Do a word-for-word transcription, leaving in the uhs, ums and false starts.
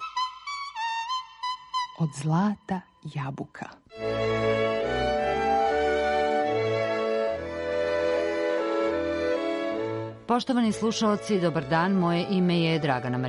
Od zlata jabuka. Poštovani slušaoci, dobar dan, moje ime je Dragana Marinović.